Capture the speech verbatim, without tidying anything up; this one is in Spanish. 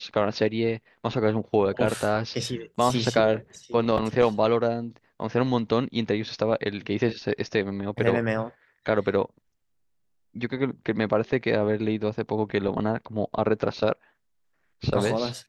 sacar una serie, vamos a sacar un juego de Uf, cartas, es ide- vamos a sí, sí, sacar, sí. cuando anunciaron Valorant, anunciaron un montón y entre ellos estaba el que dices este este M M O, El pero M M O. claro, pero yo creo que, que me parece que haber leído hace poco que lo van a como a retrasar, No ¿sabes? jodas.